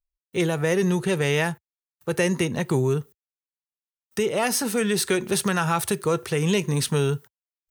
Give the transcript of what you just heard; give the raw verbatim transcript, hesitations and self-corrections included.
eller hvad det nu kan være, hvordan den er gået. Det er selvfølgelig skønt, hvis man har haft et godt planlægningsmøde,